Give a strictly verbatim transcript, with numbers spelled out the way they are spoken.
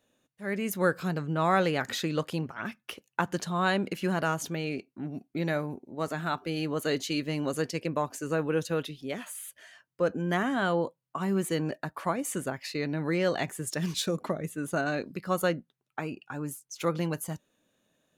thirties were kind of gnarly, actually, looking back. At the time, if you had asked me, w- you know, was I happy? Was I achieving? Was I ticking boxes? I would have told you yes. But now I was in a crisis, actually, in a real existential crisis, uh, because I, I, I was struggling with set